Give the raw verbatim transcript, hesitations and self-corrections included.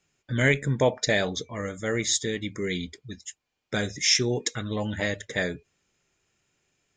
American Bobtails are a very sturdy breed, with both short and long-haired coat.